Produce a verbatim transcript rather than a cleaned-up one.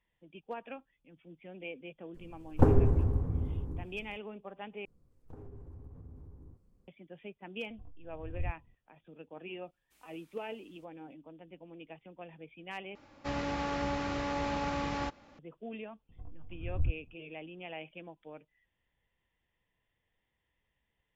veinticuatro en función de, de esta última modificación. También algo importante, ciento seis también iba a volver a, a su recorrido habitual y bueno, en constante comunicación con las vecinales. De julio nos pidió que, que la línea la dejemos por